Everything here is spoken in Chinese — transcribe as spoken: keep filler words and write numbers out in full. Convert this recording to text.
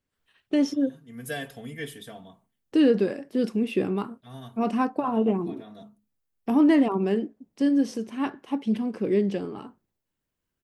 但是你们在同一个学校吗？对对对，就是同学嘛。然啊，后他挂那还蛮了两，夸张的。然后那两门真的是他他平常可认真了。